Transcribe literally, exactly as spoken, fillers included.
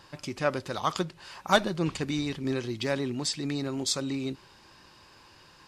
كتابة العقد عدد كبير من الرجال المسلمين المصلين